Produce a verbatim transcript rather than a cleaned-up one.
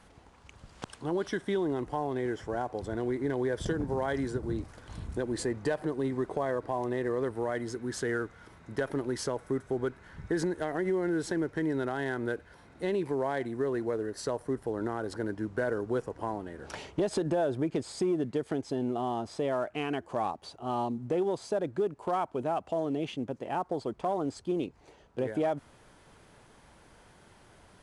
Now, what's your feeling on pollinators for apples? I know we, you know, we have certain varieties that we that we say definitely require a pollinator, other varieties that we say are definitely self-fruitful. But isn't aren't you under the same opinion that I am, that any variety, really, whether it's self-fruitful or not, is going to do better with a pollinator? Yes, it does. We could see the difference in, uh, say, our Anna crops. Um, they will set a good crop without pollination, but the apples are tall and skinny. But yeah. if you have